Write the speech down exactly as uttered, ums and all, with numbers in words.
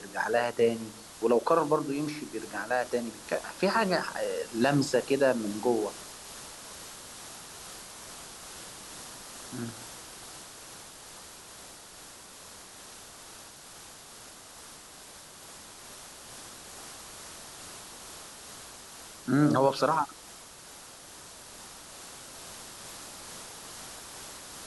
بيرجع لها تاني، ولو قرر برضو يمشي بيرجع لها تاني. بيك- في حاجة آه، لمسة كده من جوه. مم. مم. هو بصراحة